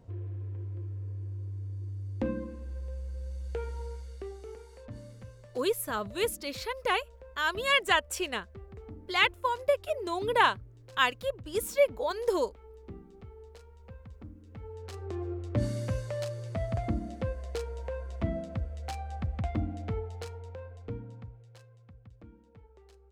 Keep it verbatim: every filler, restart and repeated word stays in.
ওই সাবওয়ে স্টেশনটায় আমি আর যাচ্ছি না। প্ল্যাটফর্মটা কি নোংরা আর কি বিশ্রী গন্ধ!